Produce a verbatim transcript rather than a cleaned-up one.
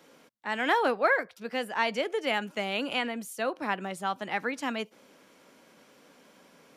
I don't know, it worked because I did the damn thing, and I'm so proud of myself, and every time I